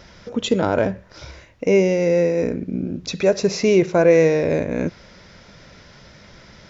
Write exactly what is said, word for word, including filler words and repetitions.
cucinare e ci piace sì fare